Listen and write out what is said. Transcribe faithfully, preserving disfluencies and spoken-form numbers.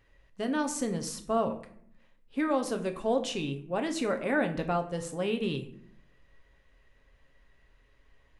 Then Alcinous spoke. "Heroes of the Colchi, what is your errand about this lady?"